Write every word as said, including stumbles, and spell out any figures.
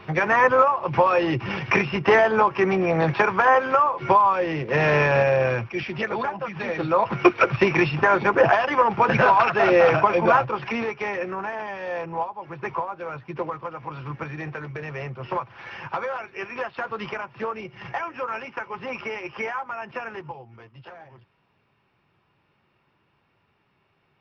Manganello, poi Crisitiello che mi nel cervello, poi eh, Crisitiello un altro pisello, sì, Crisitiello, eh, arrivano un po' di cose, qualcun altro scrive che non è nuovo queste cose, aveva scritto qualcosa forse sul presidente del Benevento, insomma aveva rilasciato dichiarazioni, è un giornalista così che, che ama lanciare le bombe, diciamo così.